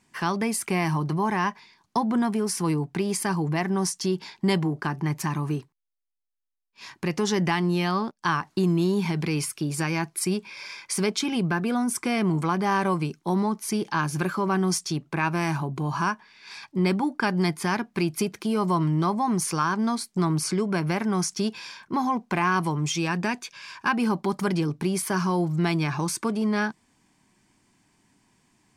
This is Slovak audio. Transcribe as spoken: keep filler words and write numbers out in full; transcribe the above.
chaldejského dvora obnovil svoju prísahu vernosti Nebúkadnecarovi. Pretože Daniel a iní hebrejskí zajatci svedčili babylonskému vladárovi o moci a zvrchovanosti pravého Boha, Nebúkadnecar pri Citkijovom novom slávnostnom sľube vernosti mohol právom žiadať, aby ho potvrdil prísahou v mene Hospodina